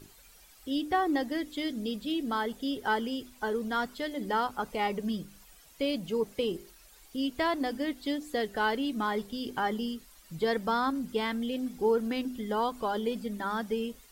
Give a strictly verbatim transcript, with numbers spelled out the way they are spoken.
ईटानगर च निजी मालकी आह्‌ली अरुणाचल ला अकैडमी ते जोटे, ईटानगर च सरकारी मालकी आह्‌ली Jarbom Gamlin government law college नांऽ दे